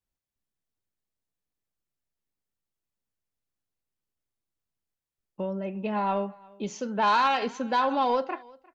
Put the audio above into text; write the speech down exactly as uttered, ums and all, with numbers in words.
Pô, legal. Isso dá, isso dá uma outra